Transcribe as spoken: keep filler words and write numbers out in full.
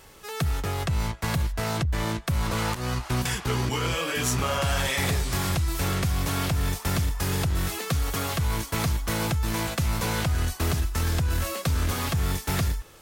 The world is mine.